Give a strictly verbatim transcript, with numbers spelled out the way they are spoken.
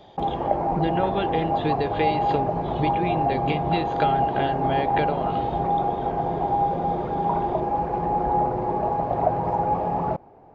The novel ends with a face-off between the Genghis Khan and Macedon.